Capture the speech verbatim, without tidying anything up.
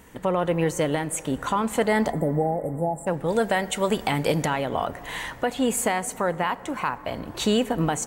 Volodymyr Zelensky confident the war in Russia will eventually end in dialogue. But he says for that to happen, Kyiv must